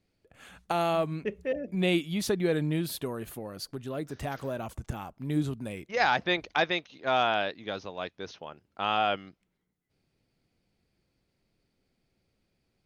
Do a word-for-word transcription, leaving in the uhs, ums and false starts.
Um, Nate, you said you had a news story for us. Would you like to tackle that off the top? News with Nate. Yeah, I think I think uh, you guys will like this one. Um,